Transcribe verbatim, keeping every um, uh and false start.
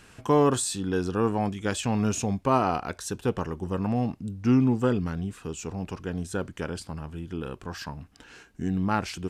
Encore, si les revendications ne sont pas acceptées par le gouvernement, deux nouvelles manifs seront organisées à Bucarest en avril prochain. Une marche de